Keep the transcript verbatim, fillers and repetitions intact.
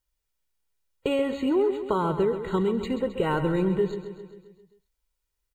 Is your father coming to the gathering this